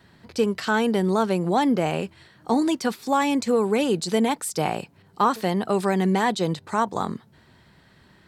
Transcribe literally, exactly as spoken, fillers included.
acting kind and loving one day, only to fly into a rage the next day, often over an imagined problem.